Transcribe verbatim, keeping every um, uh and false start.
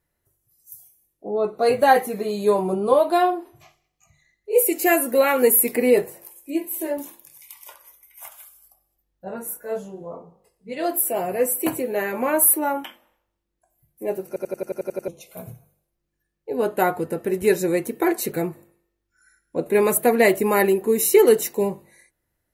Вот, поедателей ее много. И сейчас главный секрет пиццы расскажу вам. Берется растительное масло. У меня тут как-как-как-как-как-как. И вот так вот придерживаете пальчиком. Вот прям оставляйте маленькую щелочку.